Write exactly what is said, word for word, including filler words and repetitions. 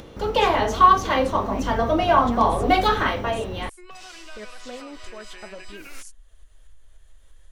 ก็แกชอบใช้ของของฉันแล้วก็ไม่ยอมบอกแล้วแม่ก็หายไปอย่างเงี้ย